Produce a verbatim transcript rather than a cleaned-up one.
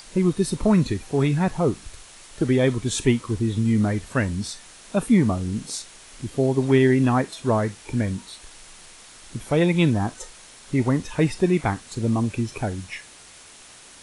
He was disappointed, for he had hoped to be able to speak with his new-made friends a few moments before the weary night's ride commenced. But failing in that, he went hastily back to the monkey's cage.